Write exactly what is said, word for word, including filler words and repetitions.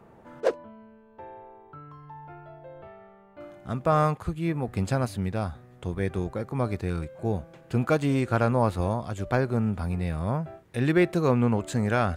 안방 크기 뭐 괜찮았습니다. 도배도 깔끔하게 되어 있고 등까지 갈아 놓아서 아주 밝은 방이네요. 엘리베이터가 없는 오 층이라